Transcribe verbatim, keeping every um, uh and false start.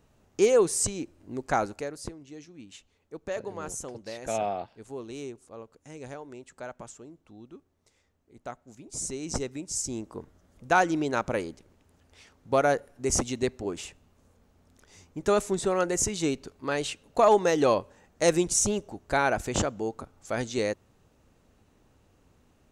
Eu, se, no caso, quero ser um dia juiz, eu pego uma ação dessa, eu vou ler, eu falo, é, realmente o cara passou em tudo, ele tá com vinte e seis e é vinte e cinco. Dá liminar para ele. Bora decidir depois. Então funciona desse jeito. Mas qual é o melhor? É vinte e cinco? Cara, fecha a boca, faz dieta.